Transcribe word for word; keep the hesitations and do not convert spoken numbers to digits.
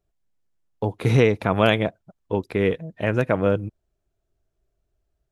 Ok, cảm ơn anh ạ. Ok, em rất cảm ơn.